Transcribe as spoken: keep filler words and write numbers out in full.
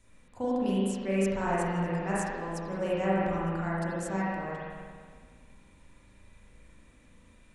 Cold meats, raised pies, and other comestibles were laid out upon the carved oak sideboard.